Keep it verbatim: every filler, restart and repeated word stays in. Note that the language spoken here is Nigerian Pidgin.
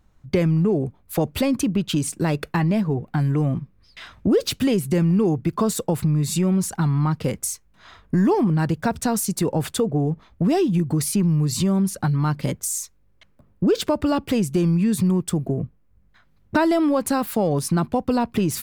dem know for plenty beaches like Anejo and Lome. Which place dem know because of museums and markets? Lome na the capital city of Togo where you go see museums and markets. Which popular place dem use know Togo? Palem Waterfalls na popular place